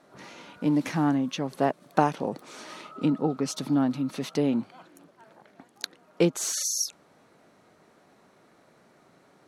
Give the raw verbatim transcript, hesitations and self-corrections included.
in the carnage of that battle in August of nineteen fifteen. It's